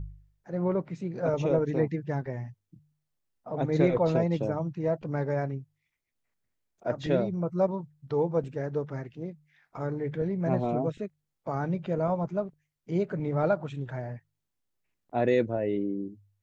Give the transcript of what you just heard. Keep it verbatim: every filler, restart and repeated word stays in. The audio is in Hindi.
अरे वो लोग किसी अ, अच्छा मतलब अच्छा। रिलेटिव के यहाँ गए हैं। अब मेरी अच्छा एक अच्छा ऑनलाइन अच्छा। एग्जाम थी यार, तो मैं गया नहीं। अच्छा। अभी मतलब दो बज गए दोपहर के, और लिटरली हाँ मैंने हाँ। सुबह से पानी के अलावा मतलब एक निवाला कुछ नहीं खाया है। अरे भाई,